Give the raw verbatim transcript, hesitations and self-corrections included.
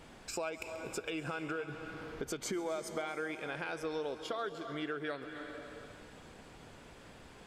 Looks like it's an eight hundred, it's a two S battery, and it has a little charge meter here on the